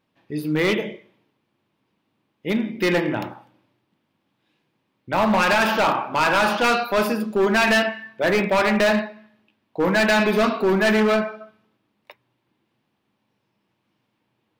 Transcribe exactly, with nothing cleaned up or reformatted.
is made in Telangana. Now Maharashtra. Maharashtra first is Koyna Dam, very important dam. Koyna Dam is on Koyna River.